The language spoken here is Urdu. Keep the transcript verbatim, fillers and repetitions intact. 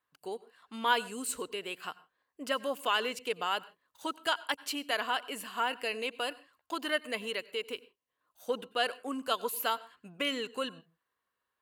کو مایوس ہوتے دیکھا جب وہ فالج کے بعد خود کا اچھی طرح اظہار کرنے پر قدرت نہیں رکھتے تھے۔ خود پر ان کا غصہ بالکل